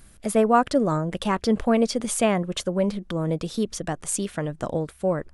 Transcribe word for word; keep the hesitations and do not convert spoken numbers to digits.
As they walked along, the captain pointed to the sand which the wind had blown into heaps about the seafront of the old fort.